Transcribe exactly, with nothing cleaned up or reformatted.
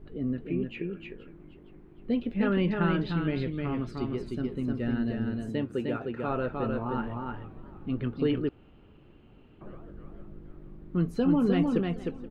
in the future. Think of how many times you may have promised to get something done and simply got caught up in life and completely. When someone makes a